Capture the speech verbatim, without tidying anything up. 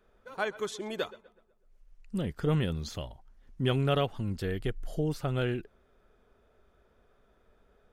할 것입니다. 네, 그러면서 명나라 황제에게 포상을